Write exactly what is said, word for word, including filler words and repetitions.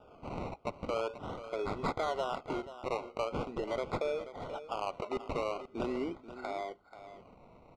Zůstává i pro generace a pokud není,